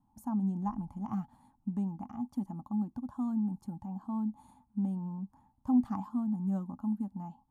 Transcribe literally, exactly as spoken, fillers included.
sau mình nhìn lại mình thấy là à, mình đã trở thành một con người tốt hơn, mình trưởng thành hơn, mình thông thái hơn là nhờ vào công việc này.